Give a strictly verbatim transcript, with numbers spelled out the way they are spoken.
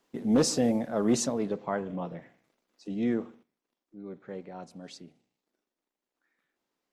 missing a recently departed mother. To you, we would pray God's mercy.